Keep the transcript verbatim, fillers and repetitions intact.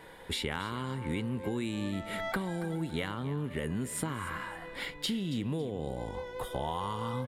霞云归，羔羊人散，寂寞狂